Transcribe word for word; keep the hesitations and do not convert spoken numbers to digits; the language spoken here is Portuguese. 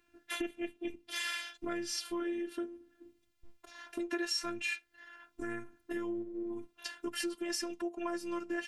Mas foi, foi, foi interessante, né? Eu, eu preciso conhecer um pouco mais o Nordeste.